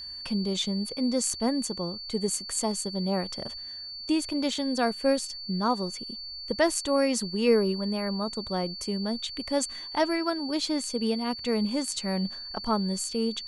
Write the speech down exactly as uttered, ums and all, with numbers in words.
conditions indispensable to the success of a narrative. These conditions are first, novelty. The best stories weary when they are multiplied too much because everyone wishes to be an actor in his turn upon the stage.